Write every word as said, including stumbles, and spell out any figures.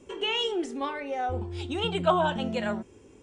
games, Mario. You need to go out and get a